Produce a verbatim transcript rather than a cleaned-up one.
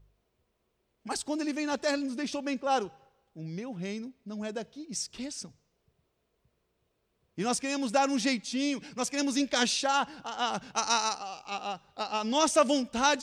Mas quando ele veio na terra, ele nos deixou bem claro, o meu reino não é daqui, esqueçam. E nós queremos dar um jeitinho, nós queremos encaixar a, a, a, a, a, a, a nossa vontade